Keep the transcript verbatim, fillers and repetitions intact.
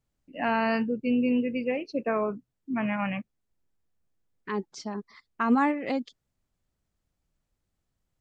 আহ দু তিন দিন যদি যাই সেটাও মানে অনেক। আচ্ছা। আমার